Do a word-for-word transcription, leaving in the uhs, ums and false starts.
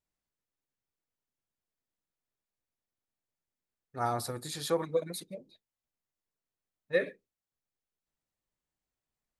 ما سافرتيش الشغل بره مصر خالص؟ ايه؟